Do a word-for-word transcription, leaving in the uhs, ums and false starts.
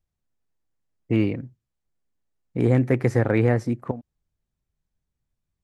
Sí, hay gente que se rige así como,